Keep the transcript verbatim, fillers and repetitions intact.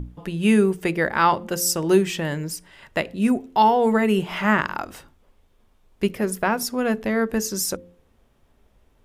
help you figure out the solutions that you already have, because that's what a therapist is supposed to do.